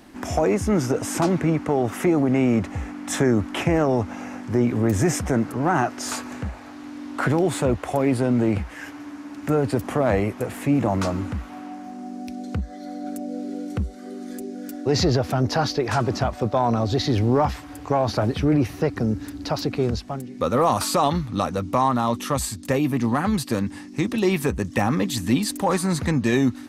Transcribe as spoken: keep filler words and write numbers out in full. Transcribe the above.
Poisons that some people feel we need to kill the resistant rats could also poison the birds of prey that feed on them. This is a fantastic habitat for barn owls. This is rough grassland. It's really thick and tussocky and spongy. But there are some, like the Barn Owl Trust's David Ramsden, who believe that the damage these poisons can do